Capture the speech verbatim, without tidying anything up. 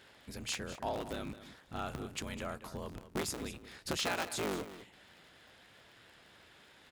I'm sure all of them uh, who have joined our club recently. So shout out to